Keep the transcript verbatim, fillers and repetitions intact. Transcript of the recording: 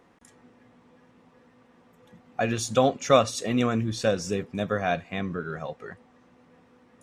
I just don't trust anyone who says they've never had Hamburger Helper.